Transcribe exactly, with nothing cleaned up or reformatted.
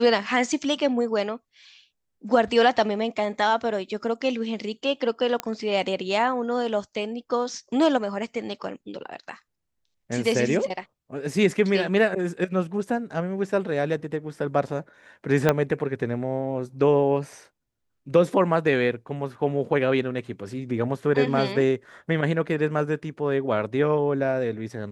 Bueno, Hansi Flick es muy bueno. Guardiola también me encantaba, pero yo creo que Luis Enrique creo que lo consideraría uno de los técnicos, uno de los mejores técnicos del mundo, la verdad. Si ¿En te soy serio? sincera. O- Sí, es que mira, Sí. mira, es- es- nos gustan, a mí me gusta el Real y a ti te gusta el Barça, precisamente porque tenemos dos, dos formas de ver cómo, cómo juega bien un equipo. Sí, digamos, tú eres más Ujú. de, me imagino que eres más de tipo de Guardiola, de Luis